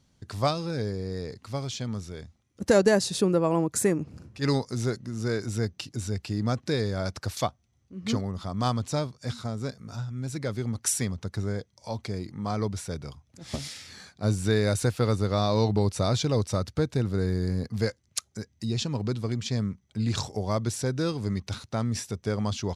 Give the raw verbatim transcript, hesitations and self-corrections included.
כבר, כבר השם הזה. אתה יודע ששום דבר לא מקסים. כאילו, זה, זה, זה, זה כמעט ההתקפה. כשאומרים לך, מה המצב, איך זה, מזג האוויר מקסים, אתה כזה, אוקיי, מה לא בסדר. נכון. אז הספר הזה ראה אור בהוצאה שלה, הוצאת פטל, ויש שם הרבה דברים שהם לכאורה בסדר, ומתחתם מסתתר משהו